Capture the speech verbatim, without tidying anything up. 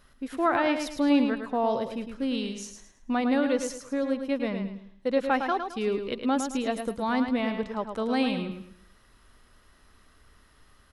Before I explain, recall, if you please, my notice clearly given, that if I helped you, it must be as the blind man would help the lame.